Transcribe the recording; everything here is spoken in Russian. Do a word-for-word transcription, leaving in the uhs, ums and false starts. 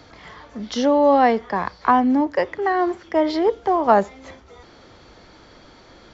джой ка а ну ка к нам скажи тост